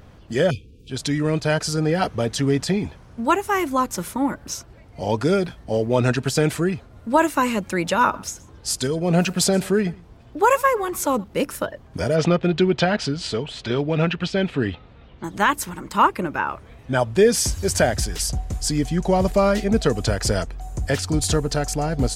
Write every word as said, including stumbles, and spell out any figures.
Yeah, just do your own taxes in the app by two eighteen. What if I have lots of forms? All good, all one hundred percent free. What if I had three jobs? Still one hundred percent free. What if I once saw Bigfoot? That has nothing to do with taxes, so still one hundred percent free. Now that's what I'm talking about. Now this is taxes. See if you qualify in the TurboTax app. Excludes TurboTax Live. Must